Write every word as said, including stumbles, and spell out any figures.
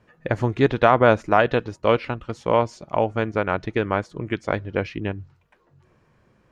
Er fungierte dabei als Leiter des Deutschland-Ressorts, auch wenn seine Artikel meist ungezeichnet erschienen.